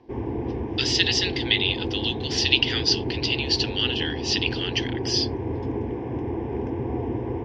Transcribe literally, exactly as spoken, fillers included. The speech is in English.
A citizen committee of the local city council continues to monitor city contracts.